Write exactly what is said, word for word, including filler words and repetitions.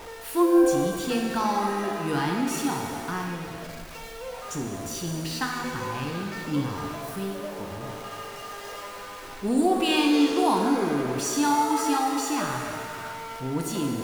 风急天高猿啸哀，渚清沙白鸟飞回。无边落木萧萧下，不尽